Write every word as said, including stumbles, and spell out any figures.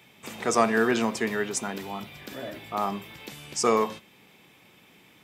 because on your original tune you were just ninety-one. Right. Um, so